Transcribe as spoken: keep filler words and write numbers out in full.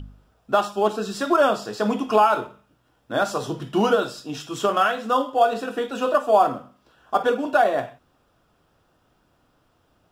das forças de segurança. Isso é muito claro. Né? Essas rupturas institucionais não podem ser feitas de outra forma. A pergunta é,